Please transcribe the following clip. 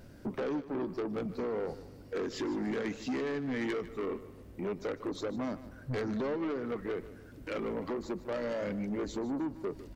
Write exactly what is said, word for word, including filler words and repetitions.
un país con un tormento de seguridad, higiene y otro y otras cosas más, el doble de lo que a lo mejor se paga en ingresos brutos.